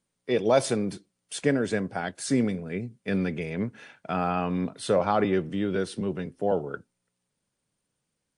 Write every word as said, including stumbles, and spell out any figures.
it lessened Skinner's impact seemingly in the game. Um, so how do you view this moving forward?